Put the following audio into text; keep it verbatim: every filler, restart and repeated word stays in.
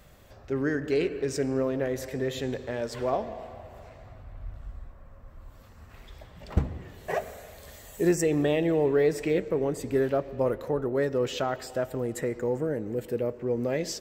The rear gate is in really nice condition as well. It is a manual raise gate, but once you get it up about a quarter way, those shocks definitely take over and lift it up real nice.